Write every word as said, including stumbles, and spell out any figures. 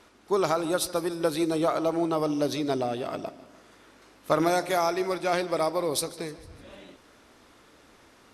कुल हल यस्तविल्लज़ीना यअलमूना वल्लज़ीना ला यअलम। फरमाया कि आलिम और जाहिल बराबर हो सकते हैं?